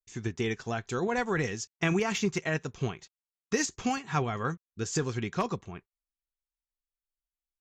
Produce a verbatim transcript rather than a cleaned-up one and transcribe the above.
through the data collector or whatever it is, and we actually need to edit the point. This point, however, the Civil three D Cocoa point,